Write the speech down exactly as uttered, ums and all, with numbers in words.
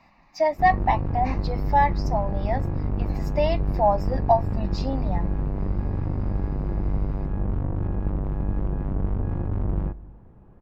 Chesapeakton jeffersonius is the state fossil of Virginia.